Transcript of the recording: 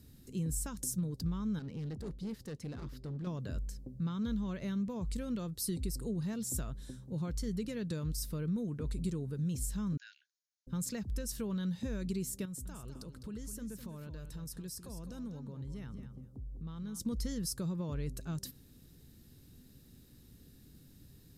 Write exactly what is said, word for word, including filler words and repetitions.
insats mot mannen enligt uppgifter till Aftonbladet. Mannen har en bakgrund av psykisk ohälsa och har tidigare dömts för mord och grov misshandel. Han släpptes från en högriskanstalt och polisen befarade att han skulle skada någon igen. Mannens motiv ska ha varit att